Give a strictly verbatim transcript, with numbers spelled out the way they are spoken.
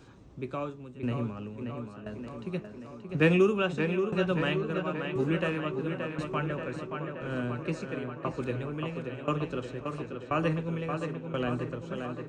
Because मुझे नहीं मालूम नहीं मालूम ठीक है। बेंगलुरु ब्लास्ट बेंगलुरु के तो मैं अगर हुबली टाइगर हुबली टाइगर पांडे और कृषि पांडे किसी करीब आपको देखने को मिलेंगे और की तरफ से और की तरफ साल देखने को मिलेगा लाइन की तरफ से लाइन